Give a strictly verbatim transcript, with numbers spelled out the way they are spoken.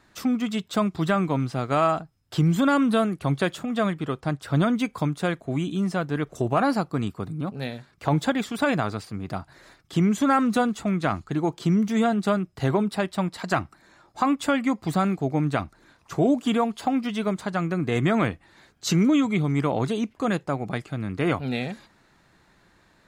충주지청 부장검사가 김수남 전 경찰총장을 비롯한 전현직 검찰 고위 인사들을 고발한 사건이 있거든요. 네. 경찰이 수사에 나섰습니다. 김수남 전 총장, 그리고 김주현 전 대검찰청 차장, 황철규 부산고검장, 조기룡 청주지검 차장 등 네 명을 직무유기 혐의로 어제 입건했다고 밝혔는데요. 네.